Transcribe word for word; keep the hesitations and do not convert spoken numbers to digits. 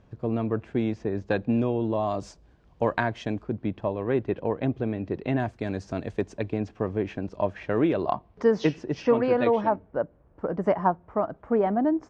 Article number three says that no laws or action could be tolerated or implemented in Afghanistan if it's against provisions of Sharia law. Does it's, it's Sharia law have, uh, does it have pre preeminence